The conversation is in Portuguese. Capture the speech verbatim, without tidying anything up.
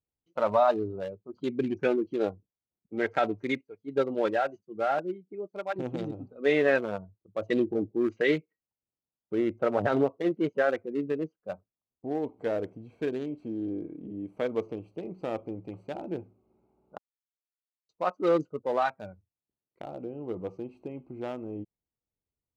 Trabalhos, velho. Tô aqui brincando aqui no mercado cripto aqui, dando uma olhada, estudada, e tem o trabalho físico também, né? Na, eu passei num concurso aí, fui trabalhar numa penitenciária, acredita nesse cara. Pô, cara, que diferente. E faz bastante tempo, você é uma penitenciária? Quatro anos que eu tô lá, cara. Caramba, é bastante tempo já, né?